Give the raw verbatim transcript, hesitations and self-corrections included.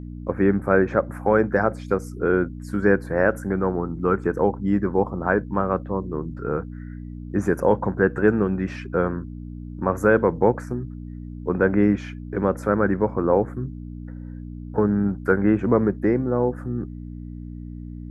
Auf jeden Fall, ich habe einen Freund, der hat sich das äh, zu sehr zu Herzen genommen und läuft jetzt auch jede Woche einen Halbmarathon und äh, ist jetzt auch komplett drin und ich ähm, mache selber Boxen und dann gehe ich immer zweimal die Woche laufen und dann gehe ich immer mit dem laufen